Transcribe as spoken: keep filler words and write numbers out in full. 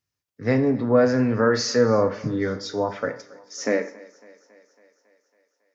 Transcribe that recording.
Then it wasn't very civil of you to offer it, said.